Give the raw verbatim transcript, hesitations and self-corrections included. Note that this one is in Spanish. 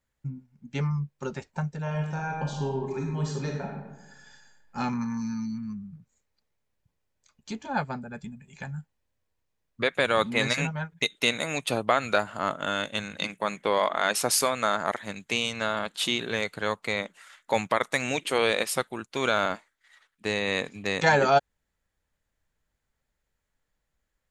bien protestante, la con verdad. su ritmo y su letra. Am, ¿Qué otra banda latinoamericana? Ve, pero tienen, Mencióname algo. ti- tienen muchas bandas ah, ah, en, en cuanto a esa zona, Argentina, Chile, creo que comparten mucho esa cultura de, de, Claro, de-